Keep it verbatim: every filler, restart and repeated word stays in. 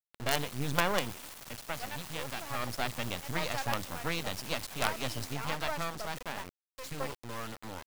Then use my link, expressvpn.com slash Ben. Get three extra months for free. That's expressvpn.com slash Ben to learn more.